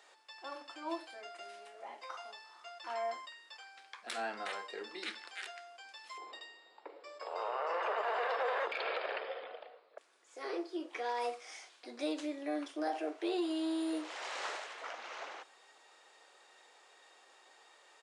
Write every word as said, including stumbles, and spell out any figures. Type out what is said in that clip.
I'm closer to the red car. And I'm a letter B. Thank you guys. Today we learned letter B.